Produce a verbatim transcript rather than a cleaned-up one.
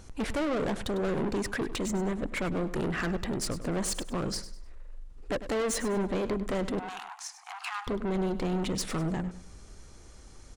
If they were left alone, these creatures never troubled the inhabitants of the rest of Oz, but those who invaded their domains encountered many dangers from them.